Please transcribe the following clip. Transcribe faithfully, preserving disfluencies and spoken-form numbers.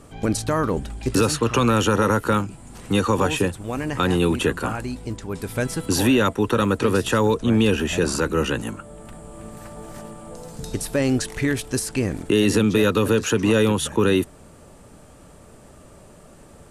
Zaskoczona żeraraka nie chowa się ani nie ucieka. Zwija półtorametrowe ciało i mierzy się z zagrożeniem. Jej zęby jadowe przebijają skórę i